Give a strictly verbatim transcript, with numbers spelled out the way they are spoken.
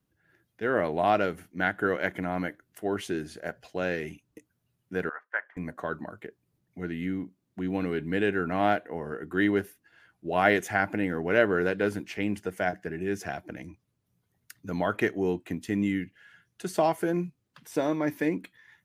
there are a lot of macroeconomic forces at play that are affecting the card market, whether you we want to admit it or not, or agree with why it's happening or whatever. That doesn't change the fact that it is happening. The market will continue to soften some, I think,